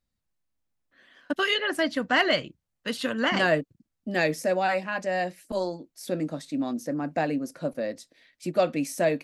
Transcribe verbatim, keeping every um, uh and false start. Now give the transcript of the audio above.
I thought you were going to say it's your belly. It's your leg. No, no. So I had a full swimming costume on, so my belly was covered. So you've got to be so